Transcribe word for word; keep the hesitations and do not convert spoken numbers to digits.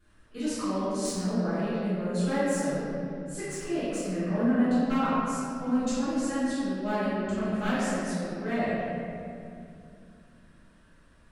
It is called Snow White and Rose Red Soap. Six cakes in an ornamental box, only twenty cents for the white, twenty-five cents for the red.